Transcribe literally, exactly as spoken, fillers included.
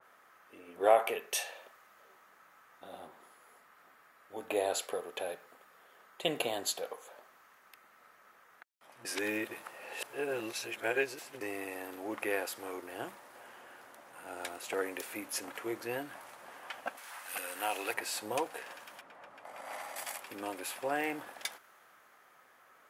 the rocket um, wood gas prototype tin can stove. The uh, is in wood gas mode now. Uh, starting to feed some twigs in. Uh, not a lick of smoke. Humongous flame.